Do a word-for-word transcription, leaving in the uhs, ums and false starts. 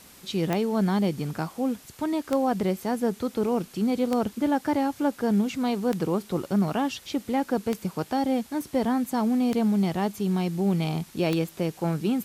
Și Raiu Onare din Cahul spune că o adresează tuturor tinerilor de la care află că nu-și mai văd rostul în oraș și pleacă peste hotare în speranța unei remunerații mai bune. Ea este convinsă